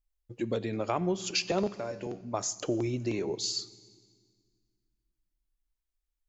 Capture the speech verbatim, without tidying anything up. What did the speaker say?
über den Ramus Sternocleidomastoideus.